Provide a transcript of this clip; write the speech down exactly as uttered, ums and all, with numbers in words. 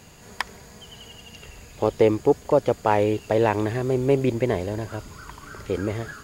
พอเต็มปุ๊บก็จะไปไปรังนะฮะไม่ไม่บินไปไหนแล้วนะครับเห็นไหมฮะ